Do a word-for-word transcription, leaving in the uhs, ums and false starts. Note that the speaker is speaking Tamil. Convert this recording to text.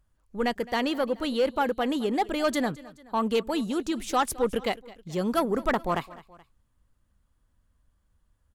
உனக்கு தனி வகுப்பு ஏற்பாடு பண்ணி என்ன பிரயோஜனம்? அங்கே போய் யூடியூப் ஷார்ட்ஸ் போட்ருக்க. எங்க உருப்பட போற?